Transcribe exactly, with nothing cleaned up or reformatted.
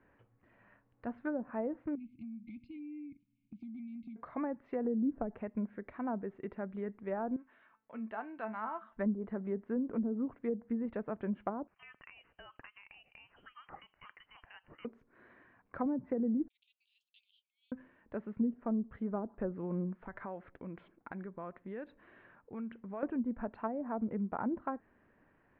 Das würde heißen, dass in Göttingen sogenannte kommerzielle Lieferketten für Cannabis etabliert werden und dann danach, wenn die etabliert sind, untersucht wird, wie sich das auf den Schwarzmarkt kommerzielle Lieferketten, dass es nicht von Privatpersonen verkauft und angebaut wird. Und Volt und die Partei haben eben beantragt,